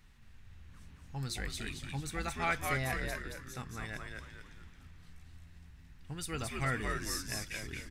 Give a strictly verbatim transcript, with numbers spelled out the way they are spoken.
Home is right here. Home is where the heart's at, yeah, yeah, something like that. Home is where the heart is, actually.